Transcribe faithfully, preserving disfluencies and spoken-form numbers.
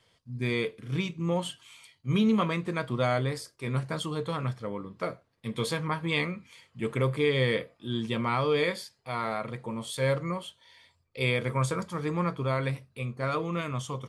de ritmos mínimamente naturales que no están sujetos a nuestra voluntad. Entonces, más bien, yo creo que el llamado es a reconocernos, eh, reconocer nuestros ritmos naturales en cada uno de nosotros,